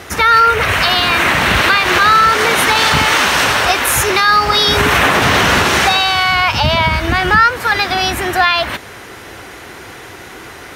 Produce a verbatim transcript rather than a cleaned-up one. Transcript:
Stone and my mom is there. It's snowing there and my mom's one of the reasons why I